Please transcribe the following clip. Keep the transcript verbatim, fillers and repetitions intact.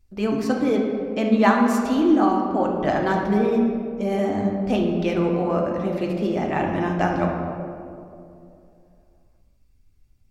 det också blir en nyans till av podden, att vi eh, tänker och, och reflekterar, men att andra